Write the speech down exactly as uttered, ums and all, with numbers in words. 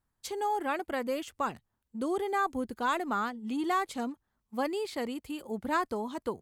કચ્છનો રણપ્રદેશ પણ દૂરના ભૂતકાળમાં લીલાછમ વનીશરીથી ઉભરાતો હતો.